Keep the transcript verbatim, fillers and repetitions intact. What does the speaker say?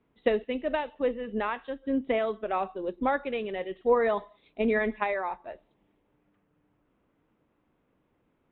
So think about quizzes not just in sales, but also with marketing and editorial and your entire office.